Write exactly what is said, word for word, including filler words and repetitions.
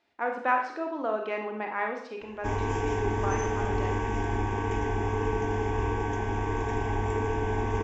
I was about to go below again when my eye was taken by the two figures lying upon the deck.